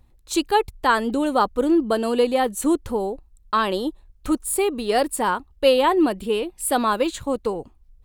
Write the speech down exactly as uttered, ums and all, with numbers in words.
चिकट तांदूळ वापरून बनवलेल्या झुथो आणि थुत्से बियरचा पेयांमध्ये समावेश होतो.